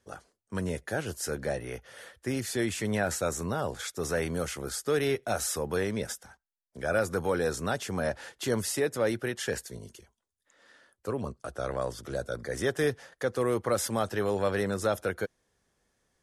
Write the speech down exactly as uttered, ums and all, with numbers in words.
Мне кажется, Гарри, ты все еще не осознал, что займешь в истории особое место. Гораздо более значимое, чем все твои предшественники. Труман оторвал взгляд от газеты, которую просматривал во время завтрака,